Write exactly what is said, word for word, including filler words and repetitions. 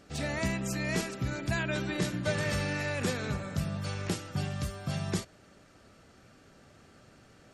Chances could not have been better.